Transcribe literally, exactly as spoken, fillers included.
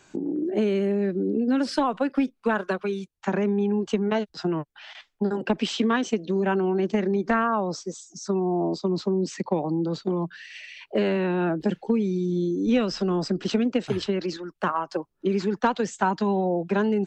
E, non lo so, poi qui guarda, quei tre minuti e mezzo sono, non capisci mai se durano un'eternità o se sono, sono solo un secondo, sono, eh, per cui io sono semplicemente felice del risultato. Il risultato è stato grande